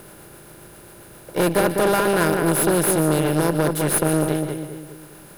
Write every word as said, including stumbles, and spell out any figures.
Ị gatụla na nso osimiri n'ụbọchị Sọnde?